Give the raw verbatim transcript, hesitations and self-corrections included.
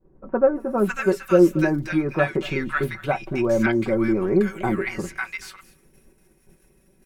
For those of us that those don't know that geographically, don't know geographically exactly where exactly Mongolia, Mongolia is, and its sort of